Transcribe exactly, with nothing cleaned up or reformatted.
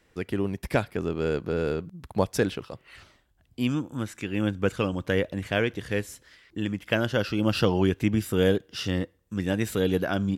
זה כאילו נתקע כזה, ב- ב- כמו הצל שלך. אם מזכירים את בית חלומותיי, אני חייב להתייחס למתקן השעשועים השערורייתי בישראל, שמדינת ישראל ידעה